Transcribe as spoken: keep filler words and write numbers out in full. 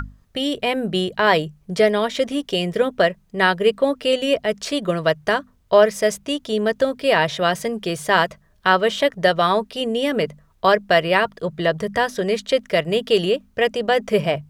PMBI जनऔषधि केंद्रों पर नागरिकों के लिए अच्छी गुणवत्ता और सस्ती कीमतों के आश्वासन के साथ आवश्यक दवाओं की नियमित और पर्याप्त उपलब्धता सुनिश्चित करने के लिए प्रतिबद्ध है।